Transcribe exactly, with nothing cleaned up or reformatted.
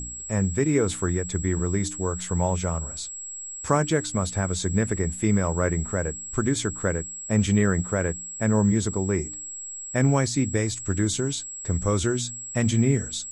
and videos for yet to be released works from all genres. Projects must have a significant female writing credit, producer credit, engineering credit, and or musical lead. N Y C-based producers, composers, engineers,